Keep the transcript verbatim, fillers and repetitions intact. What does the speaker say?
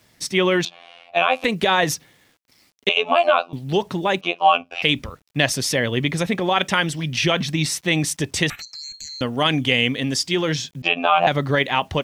Steelers. And I think, guys, it might not look like it on paper necessarily, because I think a lot of times we judge these things statistically. The run game, and the Steelers did not have a great output